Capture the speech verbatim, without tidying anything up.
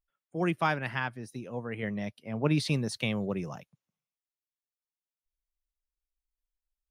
forty-five and a half is the over here, Nick. And what do you see in this game and what do you like?